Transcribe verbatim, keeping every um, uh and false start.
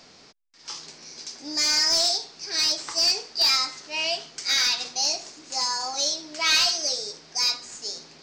Molly, Tyson, Jasper, Artemis, Zoe, Riley, Lexi.